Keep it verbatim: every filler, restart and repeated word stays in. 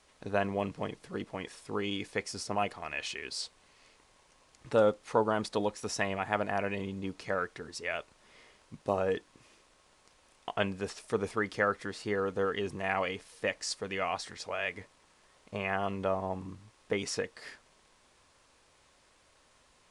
then one point three point three fixes some icon issues. The program still looks the same. I haven't added any new characters yet, but on this, for the three characters here, there is now a fix for the ostrich leg and um, basic